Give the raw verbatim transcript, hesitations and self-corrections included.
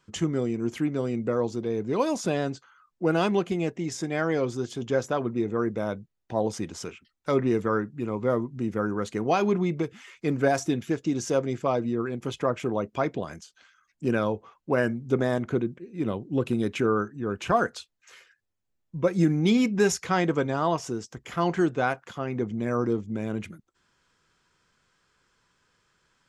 two million or three million barrels a day of the oil sands, when I'm looking at these scenarios that suggest that would be a very bad policy decision. That would be a very, you know, that would be very risky. Why would we be, invest in fifty to seventy-five year infrastructure like pipelines, you know, when demand could, you know, looking at your, your charts? But you need this kind of analysis to counter that kind of narrative management.